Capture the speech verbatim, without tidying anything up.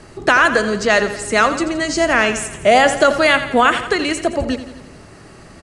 Publicada no Diário Oficial de Minas Gerais. Esta foi a quarta lista publicada